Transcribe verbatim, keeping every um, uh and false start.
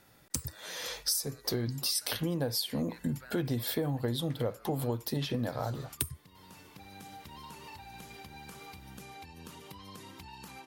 Cette discrimination eut peu d'effet en raison de la pauvreté générale.